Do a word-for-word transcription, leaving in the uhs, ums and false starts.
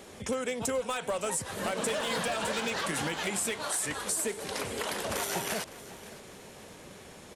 including two of my brothers. I'm taking you down to the nick, 'cause you make me sick, sick, sick.